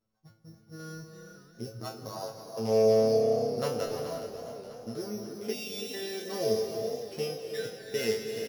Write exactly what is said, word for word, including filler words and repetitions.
え、なんか、あの、なんだろうな、分析系の研究って、